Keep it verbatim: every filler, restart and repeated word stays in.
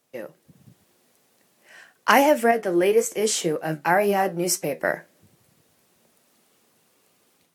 I have read the latest issue of Ariad newspaper.